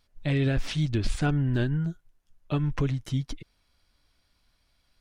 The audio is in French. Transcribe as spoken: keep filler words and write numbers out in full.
Elle est la fille de Sam Nunn, homme politique.